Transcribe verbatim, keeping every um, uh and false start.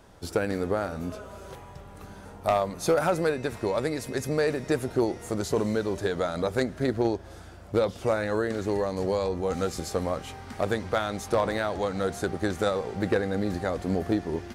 Sustaining the band. Um, so it has made it difficult. I think it's, it's made it difficult for the sort of middle tier band. I think people that are playing arenas all around the world won't notice it so much. I think bands starting out won't notice it because they'll be getting their music out to more people.